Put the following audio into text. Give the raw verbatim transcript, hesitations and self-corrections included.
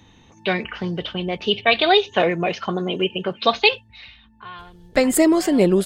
don't cling between their teeth regularly, so most commonly we think of flossing. Um, Pensemos en el uso